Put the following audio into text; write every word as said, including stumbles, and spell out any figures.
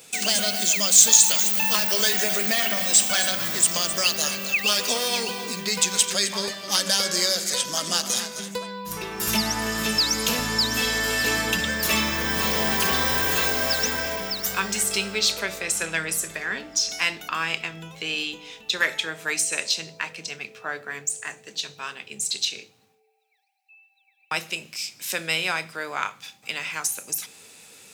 Planet is my sister. I believe every man on this planet is my brother. Like all Indigenous people, I know the earth is my mother. I'm Distinguished Professor Larissa Behrendt, and I am the Director of Research and Academic Programs at the Jumbunna Institute. I think for me, I grew up in a house that was